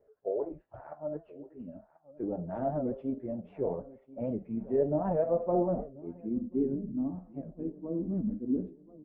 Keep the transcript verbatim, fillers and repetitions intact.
forty-five hundred G P M to a nine hundred G P M short. And if you did not have a flow limit, if you did not have a flow limit to listen,